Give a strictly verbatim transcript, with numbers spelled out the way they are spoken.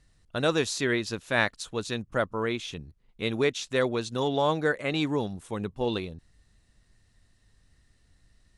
Another series of facts was in preparation, in which there was no longer any room for Napoleon.